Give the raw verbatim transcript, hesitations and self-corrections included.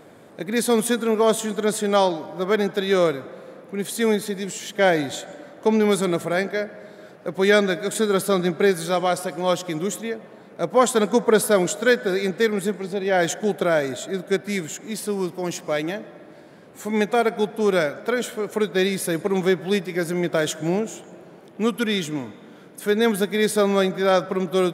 A criação do Centro de Negócios Internacional da Beira Interior beneficia incentivos fiscais como numa zona franca, apoiando a concentração de empresas da base tecnológica e indústria, aposta na cooperação estreita em termos empresariais, culturais, educativos e saúde com a Espanha, fomentar a cultura transfronteiriça e promover políticas ambientais comuns. No turismo, defendemos a criação de uma entidade promotora